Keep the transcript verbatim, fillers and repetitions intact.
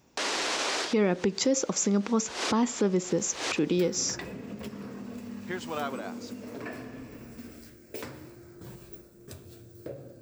Here are pictures of Singapore's bus services through the years. Here's what I would ask.